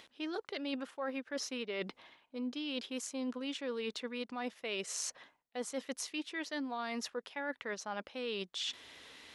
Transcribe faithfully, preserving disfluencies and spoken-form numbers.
He looked at me before he proceeded. Indeed, he seemed leisurely to read my face, as if its features and lines were characters on a page.